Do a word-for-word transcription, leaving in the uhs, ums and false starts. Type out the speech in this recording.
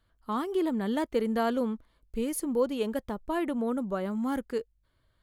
ஆங்கிலம் நல்லா தெரிந்தாலும் பேசும்போது எங்க தப்பாயிடுமோன்னு பயமா இருக்கு.